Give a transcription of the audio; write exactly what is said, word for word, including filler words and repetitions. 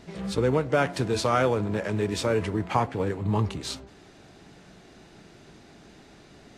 So they went back to this island and they decided to repopulate it with monkeys.